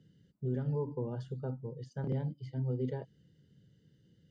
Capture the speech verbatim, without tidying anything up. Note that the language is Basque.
Durangoko azokako standean izango dira ere.